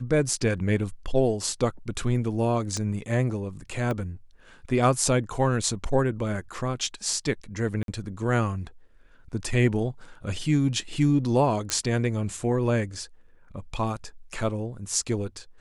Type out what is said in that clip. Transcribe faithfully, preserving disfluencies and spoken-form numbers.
A bedstead made of poles stuck between the logs in the angle of the cabin, the outside corner supported by a crotched stick driven into the ground. The table, a huge hewed log standing on four legs, a pot, kettle, and skillet,